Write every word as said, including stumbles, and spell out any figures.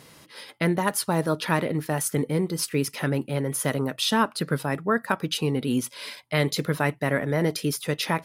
And that's why they'll try to invest in industries coming in and setting up shop to provide work opportunities and to provide better amenities to attract